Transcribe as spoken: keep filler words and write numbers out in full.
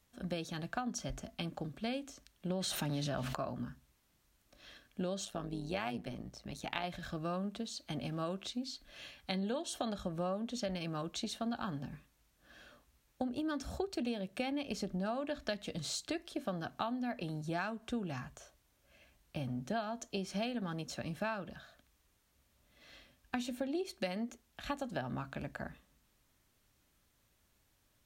een beetje aan de kant zetten en compleet los van jezelf komen. Los van wie jij bent met je eigen gewoontes en emoties en los van de gewoontes en de emoties van de ander. Om iemand goed te leren kennen is het nodig dat je een stukje van de ander in jou toelaat. En dat is helemaal niet zo eenvoudig. Als je verliefd bent, gaat dat wel makkelijker.